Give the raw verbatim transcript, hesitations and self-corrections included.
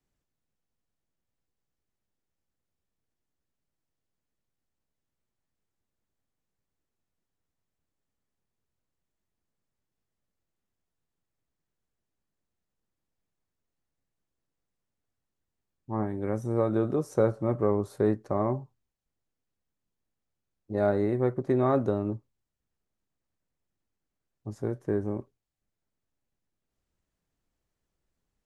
Mas graças a Deus deu certo, né, pra você e tal. E aí vai continuar dando, com certeza.